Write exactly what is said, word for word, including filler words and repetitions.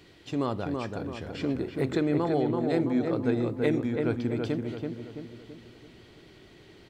Kimi aday çıkaracak? Şimdi Ekrem İmamoğlu'nun en büyük adayı, en büyük rakibi kim?